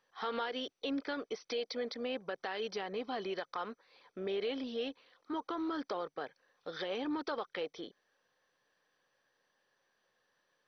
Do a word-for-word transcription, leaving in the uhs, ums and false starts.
ہماری income statement میں بتائی جانے والی رقم میرے لیے مکمل طور پر غیر متوقع تھی۔